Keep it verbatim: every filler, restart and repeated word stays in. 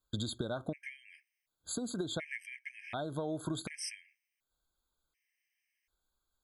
de esperar com sem se deixar raiva ou frustração.